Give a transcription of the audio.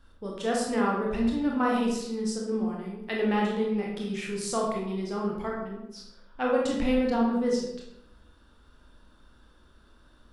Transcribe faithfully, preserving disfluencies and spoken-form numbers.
Well, just now, repenting of my hastiness of the morning, and imagining that Guiche was sulking in his own apartments, I went to pay Madame a visit.